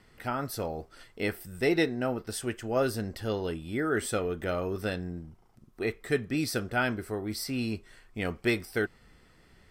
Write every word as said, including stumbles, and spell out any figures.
console. If they didn't know what the Switch was until a year or so ago, then it could be some time before we see, you know, big third